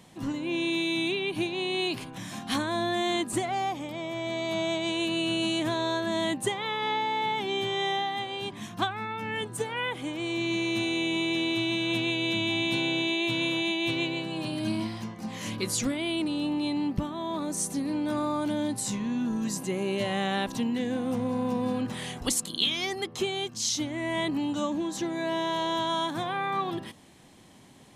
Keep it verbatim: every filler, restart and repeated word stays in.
Bleak holiday, holiday, holiday. It's raining in Boston on a Tuesday afternoon. Whiskey in the kitchen goes round.